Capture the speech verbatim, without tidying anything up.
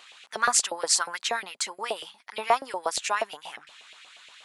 The master was on a journey to Wei, and Yuan Yu was driving him.